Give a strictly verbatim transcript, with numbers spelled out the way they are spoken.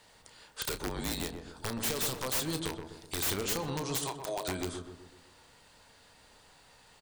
В таком виде он мчался по свету и совершал множество подвигов.